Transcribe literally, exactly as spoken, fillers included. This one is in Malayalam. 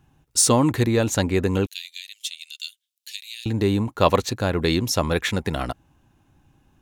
സോൺ ഘരിയാൽ സങ്കേതങ്ങൾ കൈകാര്യം ചെയ്യുന്നത് ഘരിയാലിന്റെയും കവർച്ചക്കാരുടെയും സംരക്ഷണത്തിനാണ്.